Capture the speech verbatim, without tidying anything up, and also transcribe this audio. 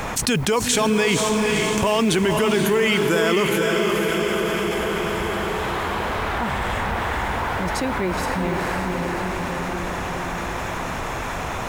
The ducks on the ponds, and we've got a grebe there, look. Oh, there's two grebes coming.